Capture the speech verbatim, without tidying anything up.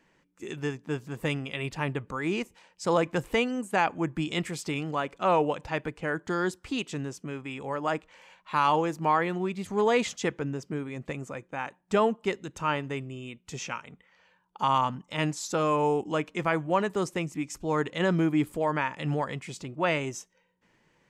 the, the the thing any time to breathe. So like the things that would be interesting, like, oh, what type of character is Peach in this movie, or like how is Mario and Luigi's relationship in this movie, and things like that, don't get the time they need to shine. Um, and so like if I wanted those things to be explored in a movie format in more interesting ways,